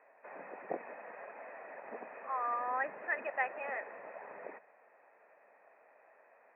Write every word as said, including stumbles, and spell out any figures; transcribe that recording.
Aw, he's trying to get back in.